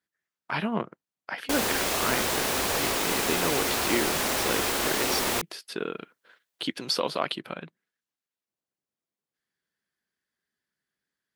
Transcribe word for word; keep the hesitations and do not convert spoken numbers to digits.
I don't I feel like they're fine. They they they know what to do. It's like their instinct to keep themselves occupied.